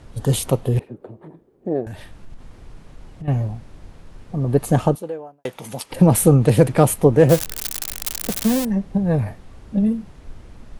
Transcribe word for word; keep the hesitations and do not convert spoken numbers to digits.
でしたというか、ええ、ええ、あの別に外れはないと思ってますんで、ガストで。ええ、